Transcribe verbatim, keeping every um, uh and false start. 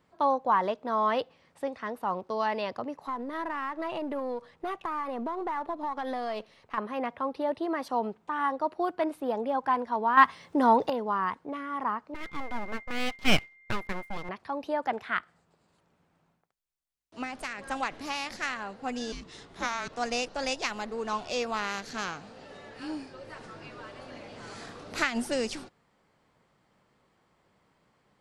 โตกว่าเล็กน้อยซึ่งทั้งสองตัวเนี่ยก็มีความน่ารักน่าเอ็นดูหน้าตาเนี่ยบ้องแบ้วพอๆกันเลยทำให้นักท่องเที่ยวที่มาชมต่างก็พูดเป็นเสียงเดียวกันค่ะว่าน้องเอวาน่ารักน่าเอ็นดูมากๆค่ะไปฟังเสียงนักท่องเที่ยวกันค่ะมาจากจังหวัดแพร่ค่ะพอดีค่ะตัวเล็กตัวเล็กอยากมาดูน้องเอวาค่ะผ่านสื่อ